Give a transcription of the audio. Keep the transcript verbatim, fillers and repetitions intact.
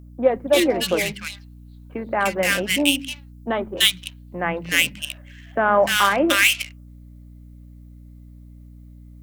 Yeah, twenty eighteen. twenty eighteen? nineteen. nineteen. So I